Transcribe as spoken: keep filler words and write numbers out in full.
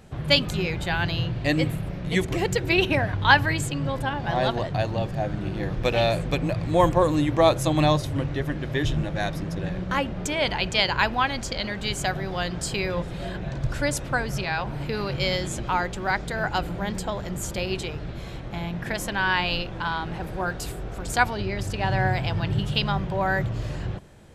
Thank you, Johnny. And it's, it's good to be here every single time. I, I love lo- it. I love having you here. But uh, but no, more importantly, you brought someone else from a different division of Absent today. I did. I did. I wanted to introduce everyone to Chris Prozio, who is our Director of Rental and Staging. And Chris and I um, have worked for several years together, and when he came on board,